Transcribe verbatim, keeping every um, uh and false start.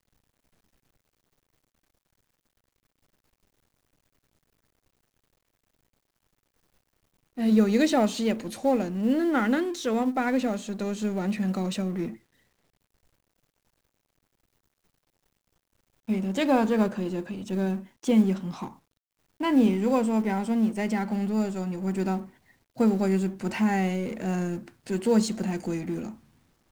哎，有一个小时也不错了，那哪能指望八个小时都是完全高效率？可以的，这个这个可以，这个可以，这个建议很好。那你如果说，比方说你在家工作的时候，你会觉得会不会就是不太呃，就作息不太规律了？